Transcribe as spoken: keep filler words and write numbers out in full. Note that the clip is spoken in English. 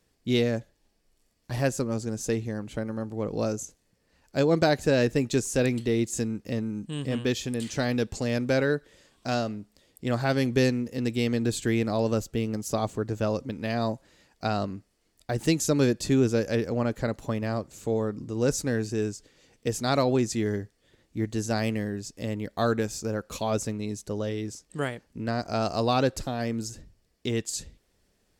Yeah. I had something I was going to say here. I'm trying to remember what it was. I went back to, I think, just setting dates and, and mm-hmm. ambition and trying to plan better. Um, you know, having been in the game industry and all of us being in software development now, um, I think some of it, too, is I, I want to kind of point out for the listeners is it's not always your your designers and your artists that are causing these delays. Right. Not uh, a lot of times it's